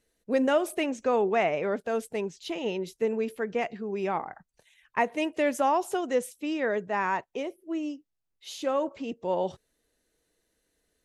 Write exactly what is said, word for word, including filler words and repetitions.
When those things go away, or if those things change, then we forget who we are. I think there's also this fear that if we show people